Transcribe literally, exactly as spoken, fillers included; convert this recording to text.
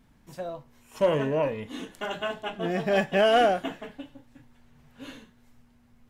Until... Sorry,